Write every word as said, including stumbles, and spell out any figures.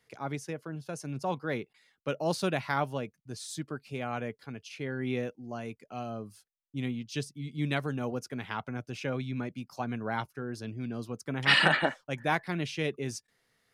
obviously at Fringe Fest, and it's all great, but also to have like the super chaotic kind of chariot like of, you know, you just you, you never know what's going to happen at the show. You might be climbing rafters and who knows what's going to happen. Like that kind of shit is